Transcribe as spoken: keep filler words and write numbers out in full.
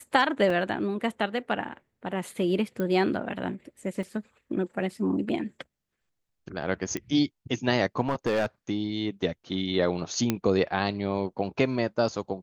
tarde, ¿verdad? Nunca es tarde para, para seguir estudiando, ¿verdad? Entonces eso me parece muy bien. Claro que sí. Y Isnaya, ¿cómo te ve a ti de aquí a unos cinco de años? ¿Con qué metas o con